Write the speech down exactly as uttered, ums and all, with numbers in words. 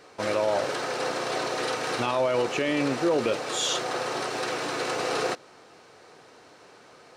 at all. Now I will change drill bits.